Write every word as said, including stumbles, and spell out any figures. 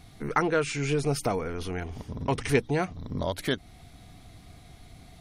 Angaż już jest na stałe, rozumiem. Od kwietnia? No od kwietnia.